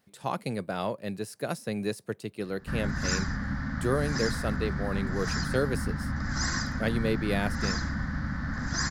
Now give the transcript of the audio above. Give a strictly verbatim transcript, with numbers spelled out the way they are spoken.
talking about and discussing this particular campaign during their Sunday morning worship services. Now you may be asking,